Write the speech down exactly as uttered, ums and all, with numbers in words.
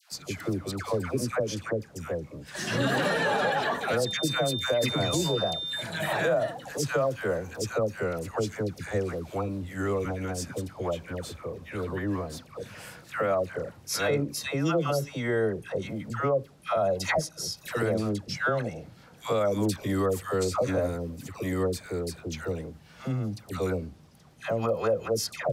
truth, and he said, get inside this Mexican bacon. And I two times back, I Googled that. Yeah, it's out there. It's out there. Unfortunately, you have to pay like one euro and ninety-nine cents to watch an episode, you know, the reruns. But they're out there. So, so you live most of the year, you grew up uh, in Texas, and then moved to Germany. Well, I moved to New York first, okay. and then from New York to, to Germany, mm-hmm. to Berlin. And what, what, what's